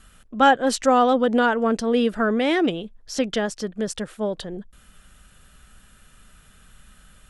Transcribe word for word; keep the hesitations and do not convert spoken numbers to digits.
"But Estralla would not want to leave her mammy," suggested Mister Fulton.